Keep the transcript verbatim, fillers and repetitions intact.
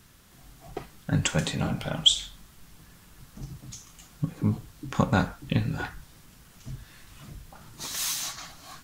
and twenty-nine pounds. We can put that in there.